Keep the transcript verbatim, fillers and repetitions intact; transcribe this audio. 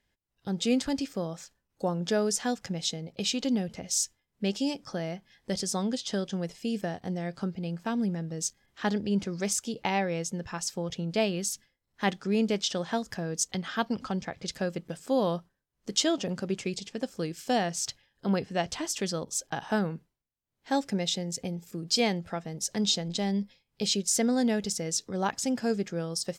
On June twenty-fourth, Guangzhou's Health Commission issued a notice making it clear that as long as children with fever and their accompanying family members hadn't been to risky areas in the past fourteen days, had green digital health codes and hadn't contracted COVID before, the children could be treated for the flu first and wait for their test results at home. Health commissions in Fujian province and Shenzhen issued similar notices relaxing COVID rules for